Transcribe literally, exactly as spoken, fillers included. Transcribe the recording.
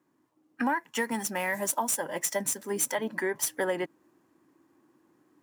Mark Juergensmeyer has also extensively studied groups related